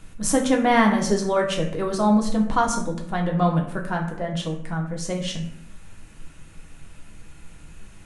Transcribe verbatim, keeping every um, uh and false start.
With such a man as his lordship, it was almost impossible to find a moment for confidential conversation.